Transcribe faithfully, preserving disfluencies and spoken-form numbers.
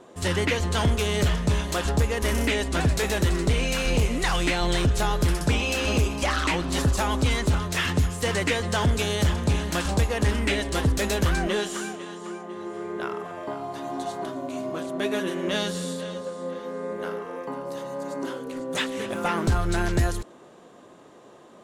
Said it just don't get much bigger than this, much bigger than this. No, y'all ain't talking big, y'all just talking. Said it just don't get much bigger than this, much bigger than this. No, it just don't get much bigger than this. No, it just don't get. If I don't know nothing else.